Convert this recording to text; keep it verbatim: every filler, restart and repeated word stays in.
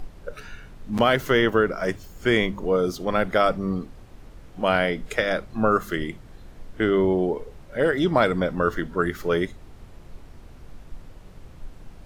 My favorite, I think, was when I'd gotten my cat Murphy, who Eric, you might have met Murphy briefly.